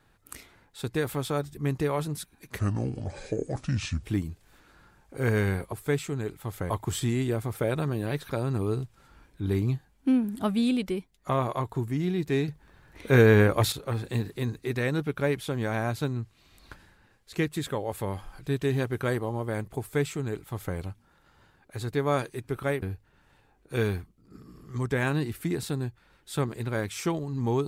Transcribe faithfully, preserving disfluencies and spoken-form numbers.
Så derfor så er det, men det er også en kanon hård disciplin. Øh, og professionel forfatter. Og kunne sige, at jeg er forfatter, men jeg har ikke skrevet noget længe. Mm, og hvile i det. Og, og kunne hvile i det. Øh, og og en, et andet begreb, som jeg er sådan skeptisk overfor, det er det her begreb om at være en professionel forfatter. Altså det var et begreb øh, moderne i firserne, som en reaktion mod